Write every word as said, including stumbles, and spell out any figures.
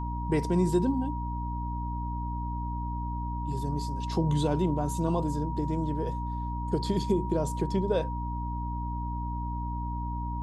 Batman'i izledin mi? İzlemişsindir. Çok güzel değil mi? Ben sinemada izledim. Dediğim gibi kötü, biraz kötüydü de